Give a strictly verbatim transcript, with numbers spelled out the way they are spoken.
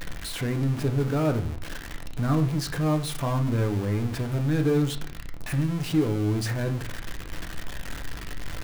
straying into her garden. Now his calves found their way into her meadows, and he always had